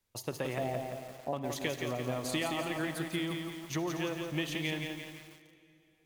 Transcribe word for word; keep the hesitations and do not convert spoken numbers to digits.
that they have on their schedule right now. So yeah, I'm in agreement with you. Georgia, Michigan,